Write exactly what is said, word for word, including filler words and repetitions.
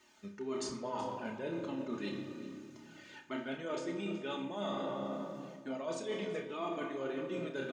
towards ma and then come to re. But when you are singing ga ma, you are oscillating the ga, but you are ending with the